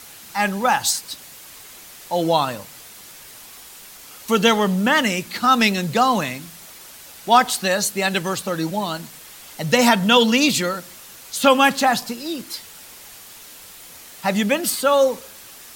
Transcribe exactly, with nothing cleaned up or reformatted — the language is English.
and rest a while. For there were many coming and going. Watch this, the end of verse thirty-one. And they had no leisure so much as to eat. Have you been so